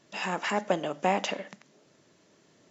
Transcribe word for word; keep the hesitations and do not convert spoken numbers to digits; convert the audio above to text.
have happened or better.